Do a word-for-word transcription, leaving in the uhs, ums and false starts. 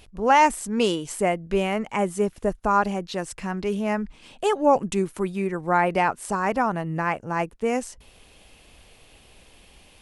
"Bless me," said Ben, as if the thought had just come to him. "It won't do for you to ride outside on a night like this."